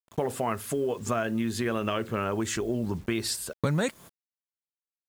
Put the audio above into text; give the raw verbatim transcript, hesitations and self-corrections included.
qualifying for the New Zealand Open. I wish you all the best. When Mick